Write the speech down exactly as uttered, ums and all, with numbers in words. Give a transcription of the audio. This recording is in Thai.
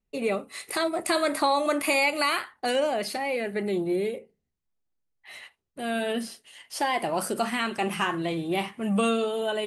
เดี๋ยวถ้าถ้ามันท้องมันแท้งนะเออใช่มันเป็นอย่างนี้เออใช่แต่ว่าคือก็ห้ามกันทันอะไรอย่างเงี้ยมันเบลออะไร